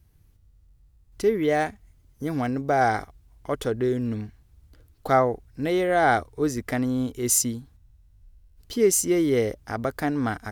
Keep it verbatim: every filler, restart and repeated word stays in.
Tewia nye hɔn ba a ɔtɔ do enum. Kwaw ne yer a odzi kan nye Esi. Piesie yɛ abakan ma